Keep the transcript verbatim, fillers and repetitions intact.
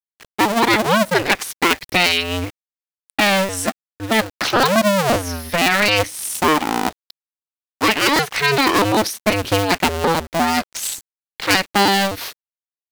But what I wasn't expecting is the comedy was very subtle. Like, I was kind of almost thinking like a Mallrats type of